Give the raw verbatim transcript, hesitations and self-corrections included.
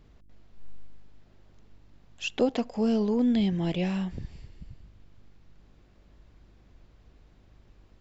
что такое лунные моря